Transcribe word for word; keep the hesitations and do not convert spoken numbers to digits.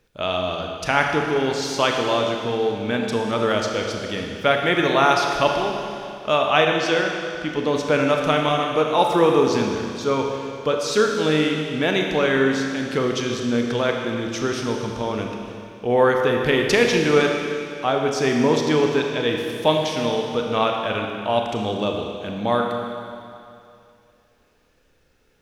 uh, tactical, psychological, mental, and other aspects of the game. In fact, maybe the last couple uh, items there, people don't spend enough time on them, but I'll throw those in there. So, but certainly many players and coaches neglect the nutritional component, or if they pay attention to it, I would say most deal with it at a functional but not at an optimal level. And Mark